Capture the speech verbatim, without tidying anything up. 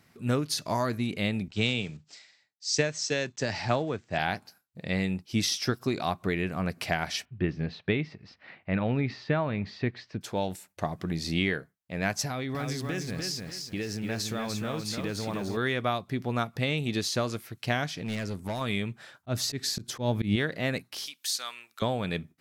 Notes are the end game. Seth said to hell with that, and he strictly operated on a cash business basis and only selling six to twelve properties a year. And that's how he runs, how he his, runs business. his business. He doesn't he mess doesn't around mess with notes. notes. He doesn't want to worry about people not paying. He just sells it for cash, and he has a volume of six to twelve a year, and it keeps them going. It